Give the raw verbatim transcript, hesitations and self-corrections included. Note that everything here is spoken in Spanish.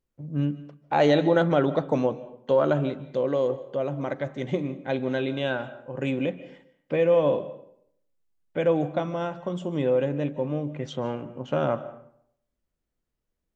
Mm, Hay algunas malucas como todas las, li- todos los- todas las marcas tienen alguna línea horrible, pero, pero buscan más consumidores del común que son, o sea,